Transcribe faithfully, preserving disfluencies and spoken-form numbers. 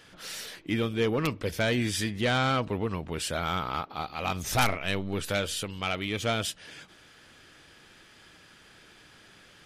y donde, bueno, empezáis ya, pues bueno, pues a, a, a lanzar eh, vuestras maravillosas